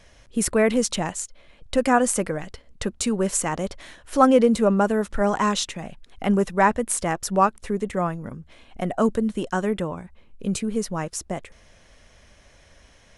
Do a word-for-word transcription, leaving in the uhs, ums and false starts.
He squared his chest, took out a cigarette, took two whiffs at it, flung it into a mother-of-pearl ashtray, and with rapid steps walked through the drawing-room and opened the other door into his wife's bedroom.